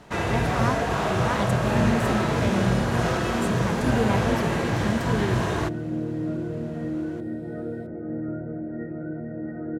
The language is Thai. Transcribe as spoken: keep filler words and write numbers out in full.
นะคะอาจจะเป็นเป็นสถานที่ดูแลผู้สูงอายุทั้งคืน